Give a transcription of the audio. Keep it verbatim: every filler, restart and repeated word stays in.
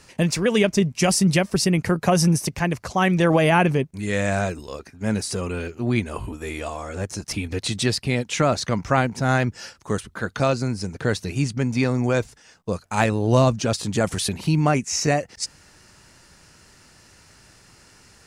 And it's really up to Justin Jefferson and Kirk Cousins to kind of climb their way out of it. Yeah, look, Minnesota, we know who they are. That's a team that you just can't trust come prime time. Of course, with Kirk Cousins and the curse that he's been dealing with. Look, I love Justin Jefferson. He might set